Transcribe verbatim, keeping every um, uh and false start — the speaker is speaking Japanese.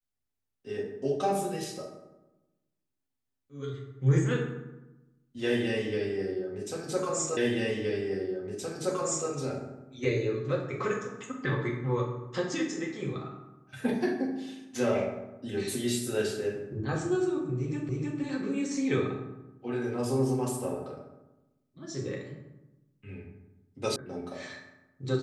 え、おかずでした。う、むずっ。いやいやいやいやいや、めちゃめちゃ簡単。いやいやいやいやいや、めちゃめちゃ簡単じゃん。いやいや、待って、これ取って取って僕、もう、太刀打ちできんわ。じゃあ、いいよ、次出題して。なぞなぞ僕苦手、苦手な分野すぎるわ。俺ね、なぞなぞマスターだから。マジで。うん。だし、なんか、じゃあ